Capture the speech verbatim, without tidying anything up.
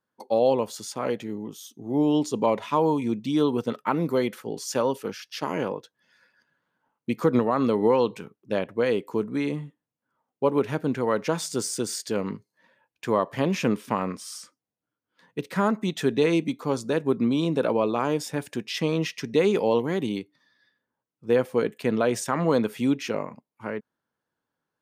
all of society's rules about how you deal with an ungrateful, selfish child. We couldn't run the world that way, could we? What would happen to our justice system, to our pension funds? It can't be today, because that would mean that our lives have to change today already. Therefore, it can lie somewhere in the future, right?